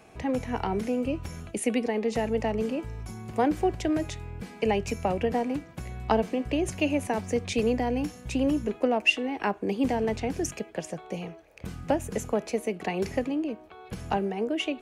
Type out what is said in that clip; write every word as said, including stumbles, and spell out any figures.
मीठा मीठा आम लेंगे, इसे भी ग्राइंडर जार में डालेंगे। वन फोर्थ चम्मच इलायची पाउडर डालें और अपने टेस्ट के हिसाब से चीनी डालें। चीनी बिल्कुल ऑप्शनल है, आप नहीं डालना चाहें तो स्किप कर सकते हैं। बस इसको अच्छे से ग्राइंड कर लेंगे और मैंगो शेक